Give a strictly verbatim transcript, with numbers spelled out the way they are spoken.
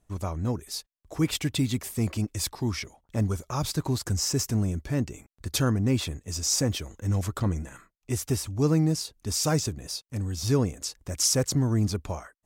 without notice. Quick strategic thinking is crucial, and with obstacles consistently impending, determination is essential in overcoming them. It's this willingness, decisiveness, and resilience that sets Marines apart.